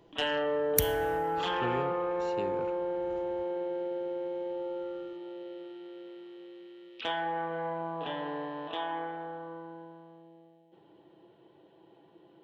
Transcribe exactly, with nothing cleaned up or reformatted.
Север.